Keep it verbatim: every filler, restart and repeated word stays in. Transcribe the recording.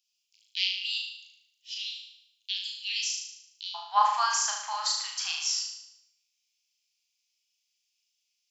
Waffles supposed to taste?